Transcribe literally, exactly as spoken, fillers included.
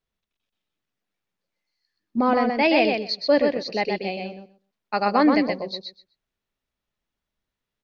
Ma olen täielikust põrgust läbi teinud, aga vandetegust.